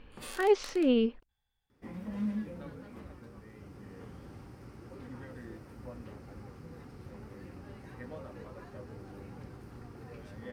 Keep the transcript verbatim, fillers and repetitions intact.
I see.